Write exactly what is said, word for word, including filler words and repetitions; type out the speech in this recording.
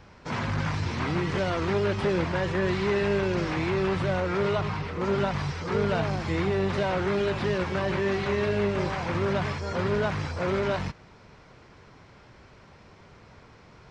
Use a ruler to measure you. Use a ruler, ruler, ruler. You use a ruler to measure you. A ruler, a ruler, a ruler.